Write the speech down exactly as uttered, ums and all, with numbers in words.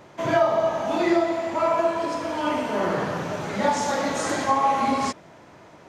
Bill, William Robert is the money bird. Yes, I can say all these.